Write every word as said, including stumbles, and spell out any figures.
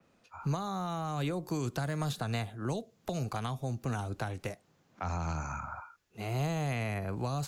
まあ、よく打たれましたね。ろっぽんかな、ホームラン打たれて。ああ。ねえ、ワー